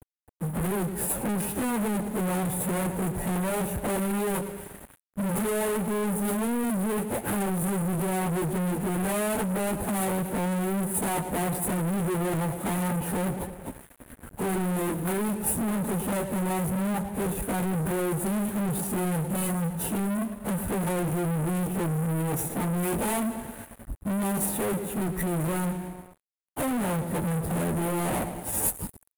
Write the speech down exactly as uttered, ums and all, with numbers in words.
Спустя класса تلاش جایگزینی یک ارزیابی دلار با تعرفه صد درصدی گرفته خواهد شد. کل بریکس متشکل از نه کشور برزیل، روسیه، هند، چین، آفریقای جنوبی، جمهوری اسلامی ایران، مصر، ترکیه و ایالات متحده است.